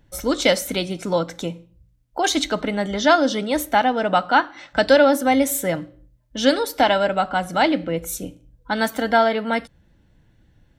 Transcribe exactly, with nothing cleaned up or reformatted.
случая встретить лодки. Кошечка принадлежала жене старого рыбака, которого звали Сэм. Жену старого рыбака звали Бетси. Она страдала ревматизмом.